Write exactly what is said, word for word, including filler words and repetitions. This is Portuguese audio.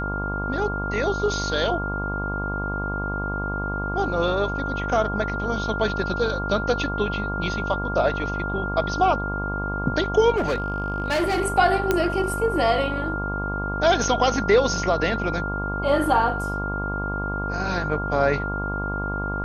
Meu Deus do céu! Mano, eu fico de cara, como é que o professor pode ter tanta, tanta atitude nisso em faculdade? Eu fico abismado. Não tem como, velho. Mas eles podem fazer o que eles quiserem, né? É, eles são quase deuses lá dentro, né? Exato. Ai, meu pai.